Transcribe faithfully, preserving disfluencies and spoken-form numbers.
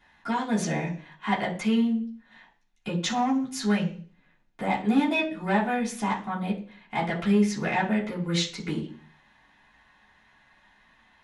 Gallagher had attained a charmed swing that landed whoever sat on it at the place wherever they wished to be.